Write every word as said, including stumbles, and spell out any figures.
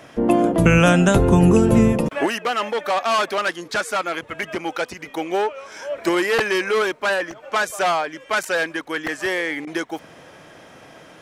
Landa Congoli. Oui, bana mboka awa to wana Kinshasa na République démocratique du Congo. Toye lelo e pa ya lipasa, lipasa ya ndeko Eliezer ndeko